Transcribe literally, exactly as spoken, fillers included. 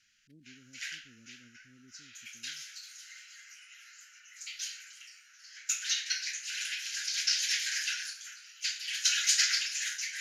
No, do they have supper ready by the time we finish the job?